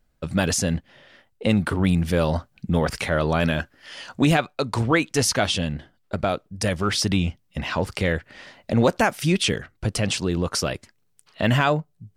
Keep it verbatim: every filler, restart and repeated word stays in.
of Medicine in Greenville, North Carolina. We have a great discussion about diversity in healthcare and what that future potentially looks like, and how